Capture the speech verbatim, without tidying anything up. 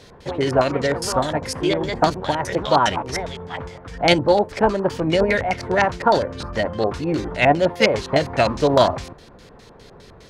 onto their Sonic Steel tough plastic bodies, and both come in the familiar X-Wrap colors that both you and the fish have come to love.